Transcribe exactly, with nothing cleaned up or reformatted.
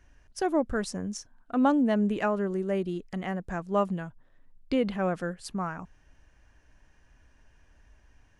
Several persons, among them the elderly lady and Anna Pavlovna, did, however, smile.